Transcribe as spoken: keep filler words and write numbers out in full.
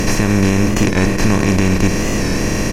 diversi ambienti etno-identitari.